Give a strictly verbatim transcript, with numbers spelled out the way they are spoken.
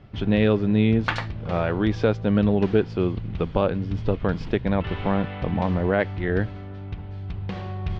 bunch of nails in these. Uh, I recessed them in a little bit so the buttons and stuff aren't sticking out the front. I'm on my rack gear.